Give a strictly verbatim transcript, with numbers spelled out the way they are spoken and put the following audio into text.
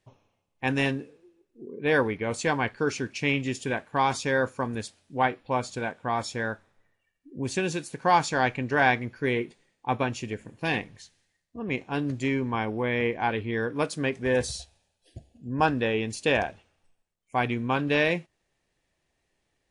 And then there we go. See how my cursor changes to that crosshair from this white plus to that crosshair? As soon as it's the crosshair, I can drag and create a bunch of different things. Let me undo my way out of here. Let's make this Monday instead. If I do Monday,